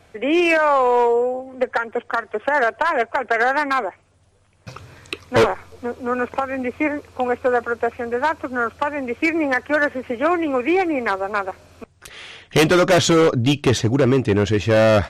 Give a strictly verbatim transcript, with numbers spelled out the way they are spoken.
o de cantos cartos era, tal, e cual, pero era nada. Nada, non, non nos poden dicir, con isto da protección de datos, non nos poden dicir nin a que hora se sellou, nin o día, nin nada, nada. En todo caso, di que seguramente non sexa